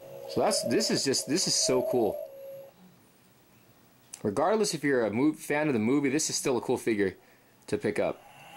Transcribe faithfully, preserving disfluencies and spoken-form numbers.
So that's this is just this is so cool. Regardless if you're a move, fan of the movie, this is still a cool figure to pick up.